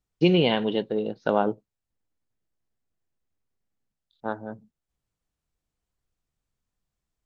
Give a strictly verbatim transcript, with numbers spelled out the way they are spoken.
जी नहीं आया मुझे तो ये सवाल। हाँ हाँ।